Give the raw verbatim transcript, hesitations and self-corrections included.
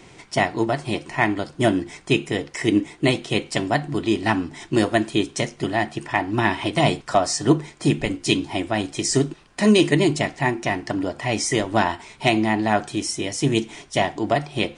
จากอุบัติเหตุทางรถยนต์ที่เกิดขึ้นในเขตจังหวัดบุรีรัมย์เมื่อวันที่เจ็ดตุลาที่ผ่านมาให้ได้ข้อสรุปที่เป็นจริงให้ไวที่สุดทั้งนี้ก็เนื่องจากทางการตำรวจไทยเชื่อว่าแรงงานลาวที่เสียชีวิตจากอุบัติเหตุ